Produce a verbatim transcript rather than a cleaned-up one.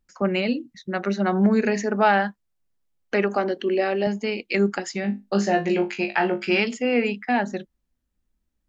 con él, es una persona muy reservada, pero cuando tú le hablas de educación, o sea, de lo que a lo que él se dedica a hacer,